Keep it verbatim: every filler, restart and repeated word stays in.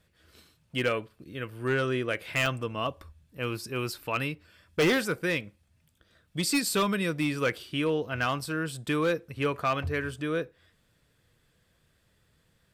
you know, you know, really like ham them up. It was it was funny. But here's the thing. We see so many of these like heel announcers do it, heel commentators do it.